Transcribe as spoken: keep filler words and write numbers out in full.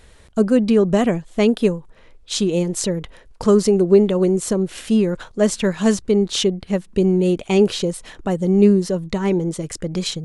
"A good deal better, thank you," she answered, closing the window in some fear lest her husband should have been made anxious by the news of Diamond's expedition.